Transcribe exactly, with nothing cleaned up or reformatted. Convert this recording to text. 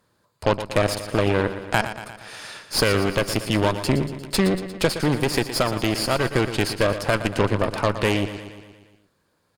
podcast player app. So that's if you want to to just revisit some of these other coaches that have been talking about how they